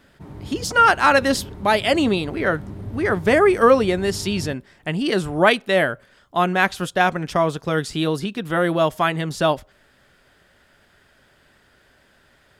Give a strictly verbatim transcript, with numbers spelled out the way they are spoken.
he's not out of this by any means. We are we are very early in this season, and he is right there on Max Verstappen and Charles Leclerc's heels. He could very well find himself